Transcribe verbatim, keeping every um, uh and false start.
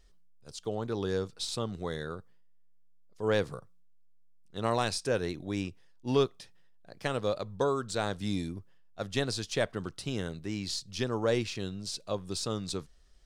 that's going to live somewhere forever. In our last study, we looked at kind of a, a bird's eye view of Genesis chapter number ten, these generations of the sons of